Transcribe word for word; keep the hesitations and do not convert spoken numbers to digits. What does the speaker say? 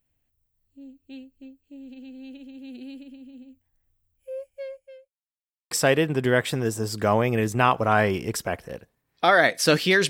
Excited in the direction this is going, and it is not what I expected. All right, so here's